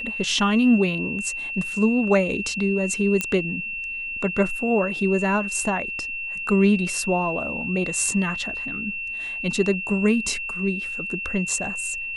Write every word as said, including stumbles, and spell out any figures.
his shining wings and flew away to do as he was bidden. But before he was out of sight, a greedy swallow made a snatch at him, and to the great grief of the princess,